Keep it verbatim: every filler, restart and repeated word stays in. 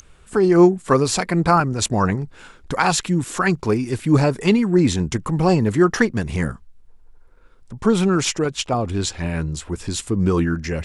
for you, for the second time this morning, to ask you frankly if you have any reason to complain of your treatment here." The prisoner stretched out his hands with his familiar gesture.